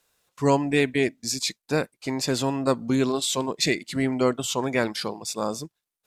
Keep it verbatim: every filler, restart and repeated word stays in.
From diye bir dizi çıktı. İkinci sezonu da bu yılın sonu, şey iki bin yirmi dördün sonu gelmiş olması lazım.